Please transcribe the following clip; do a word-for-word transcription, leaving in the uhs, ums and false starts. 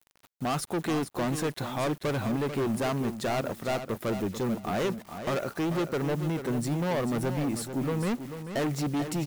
Moscow के concert hall पर हमले के इल्जाम में चार अफराद पर फर्द जुर्म आयब और अकीदे पर मबनी तंजीमों और मजहबी स्कूलों में एल जी बी टी